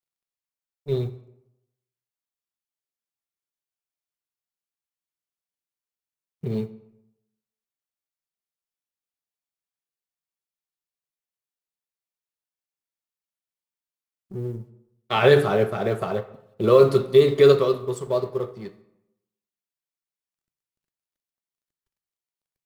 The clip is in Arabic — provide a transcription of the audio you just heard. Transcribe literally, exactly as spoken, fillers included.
إمم. إمم. إمم. عارفها، عارفها، عارفها، عارفها. اللي هو أنتم اتنين كده تقعدوا تباصوا لبعض الكورة كتير.